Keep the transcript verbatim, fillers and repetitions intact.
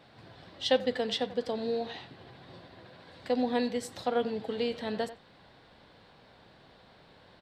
شاب كان شاب طموح كمهندس، تخرج من كلية هندسة